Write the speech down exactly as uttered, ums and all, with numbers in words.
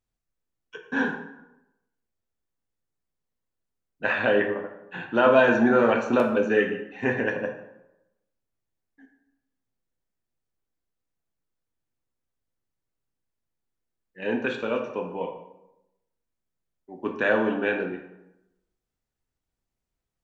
ايوه. لا بقى يا زميلي، انا بغسلها بمزاجي. يعني انت اشتغلت طباخ وكنت هاوي المهنه دي؟